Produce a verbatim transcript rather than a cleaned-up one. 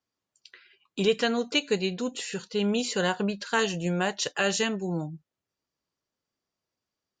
Il est à noter que des doutes furent émis sur l'arbitrage du match Agen-Beaumont.